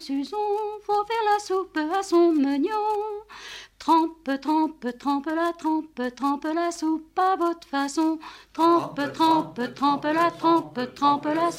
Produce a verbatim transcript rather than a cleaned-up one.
Suson, faut faire la soupe à son mignon. Trempe, trempe, trempe la trempe, trempe la soupe à votre façon. Trempe, trempe, trempe la trempe, trempe la soupe.